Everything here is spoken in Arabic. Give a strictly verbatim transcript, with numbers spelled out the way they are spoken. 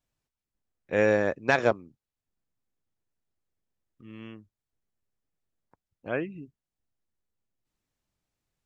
آه نغم. مم. اي.